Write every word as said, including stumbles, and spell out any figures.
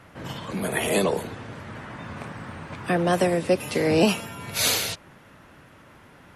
I'm gonna handle him. Our mother of victory.